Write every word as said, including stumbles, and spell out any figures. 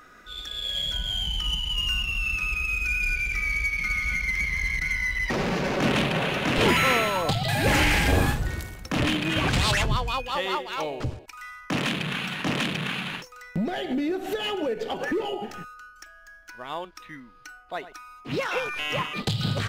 Make me a sandwich! Oh, no. Round two, fight! Yeah! Yeah!